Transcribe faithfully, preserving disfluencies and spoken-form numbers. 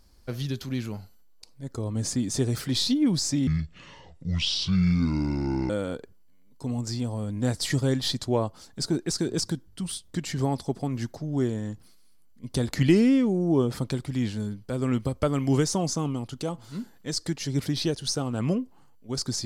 la vie de tous les jours. D'accord, mais c'est, c'est réfléchi ou c'est... Ou c'est... Euh... Euh, comment dire, naturel chez toi? Est-ce que, est-ce que, est-ce que tout ce que tu vas entreprendre, du coup, est calculé ou... Enfin, calculé, je, pas, dans le, pas, pas dans le mauvais sens, hein, mais en tout cas, mm-hmm. est-ce que tu réfléchis à tout ça en amont ou est-ce que c'est